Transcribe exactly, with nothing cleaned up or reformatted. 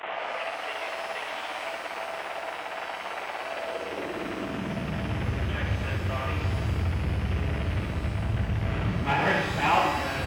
My head's out.